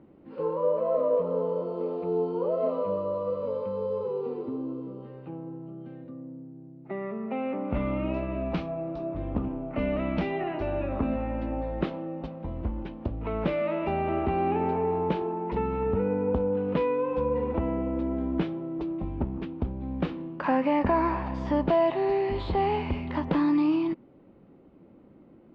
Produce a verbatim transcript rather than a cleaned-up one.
影が滑るシェイ